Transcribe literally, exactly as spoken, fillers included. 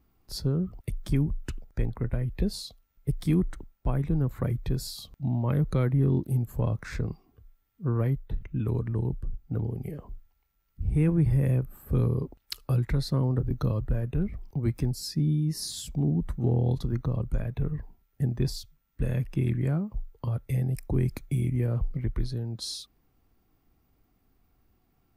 cancer, acute pancreatitis, acute pyelonephritis, myocardial infarction, right lower lobe pneumonia. Here we have uh, ultrasound of the gallbladder. We can see smooth walls of the gallbladder. In this black area or anechoic area represents